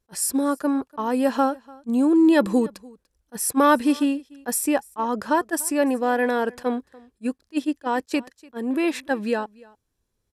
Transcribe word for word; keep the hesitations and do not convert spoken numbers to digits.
अस्माकम् आयः न्यून्यभूत्! अस्माभिः अस्य आघातस्य निवारणार्थं युक्तिः काचिद् अन्वेष्टव्या।